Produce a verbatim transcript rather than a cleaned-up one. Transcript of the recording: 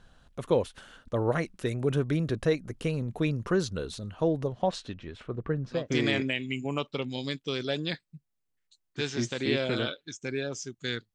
Of course, the right thing would have been to take the king and queen prisoners and hold them hostages for the princess. No tienen en ningún otro momento del año. Entonces sí, estaría, sí, pero... estaría súper